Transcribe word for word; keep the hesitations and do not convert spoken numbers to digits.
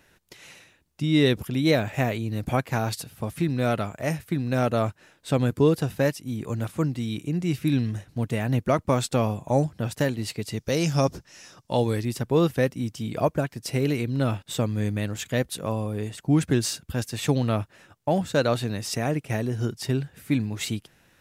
De brillerer her i en podcast for filmnørder af filmnørder, som både tager fat i underfundige indie-film, moderne blockbuster og nostalgiske tilbagehop. Og de tager både fat i de oplagte taleemner som manuskript og skuespilspræstationer, og så er der også en særlig kærlighed til filmmusik.